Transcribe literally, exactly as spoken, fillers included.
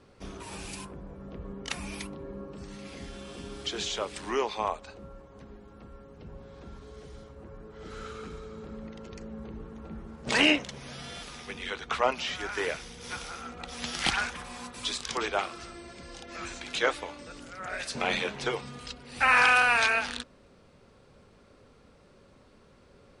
Just shoved real hard. When you hear the crunch, you're there. Just pull it out. Be careful. It's my head too.